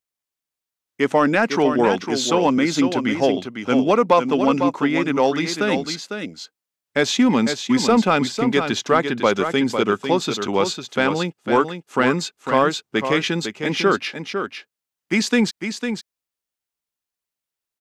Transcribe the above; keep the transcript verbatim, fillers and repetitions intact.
If our natural if our world natural is so amazing, is so to, amazing behold, to behold, then what about then the, what one, about who created the one who created all these things? As humans, As humans, we sometimes, we sometimes can get distracted, can get distracted by the things by that are closest to us, family, work, family, friends, work, cars, friends, vacations, vacations, and church. And church. These things, these things